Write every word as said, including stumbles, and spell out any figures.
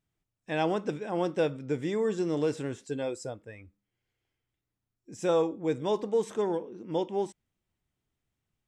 And I want the I want the, the viewers and the listeners to know something. So with multiple scler- multiple